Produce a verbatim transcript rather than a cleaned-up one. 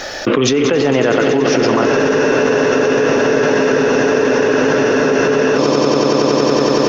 El projecte genera recursos humans.